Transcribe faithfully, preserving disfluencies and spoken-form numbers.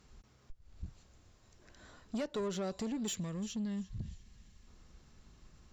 я тоже а ты любишь мороженое